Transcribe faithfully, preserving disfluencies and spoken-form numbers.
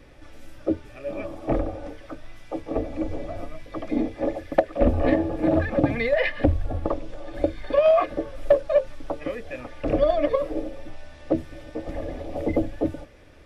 No tengo ni idea. ¿Lo viste? No, no.